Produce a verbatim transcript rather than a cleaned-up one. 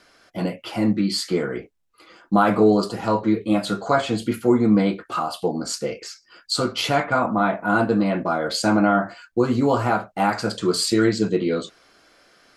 and it can be scary. My goal is to help you answer questions before you make possible mistakes. So check out my on-demand buyer seminar, where you will have access to a series of videos